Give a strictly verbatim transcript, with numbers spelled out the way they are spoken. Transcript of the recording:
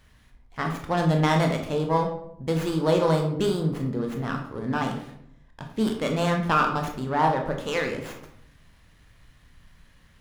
asked one of the men at a table, busy ladling beans into his mouth with a knife, a feat that Nan thought must be rather precarious.